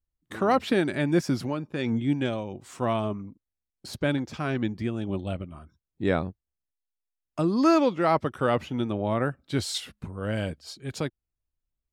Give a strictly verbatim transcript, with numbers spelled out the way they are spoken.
corruption, and this is one thing you know from spending time in dealing with Lebanon. Yeah. A little drop of corruption in the water just spreads. It's like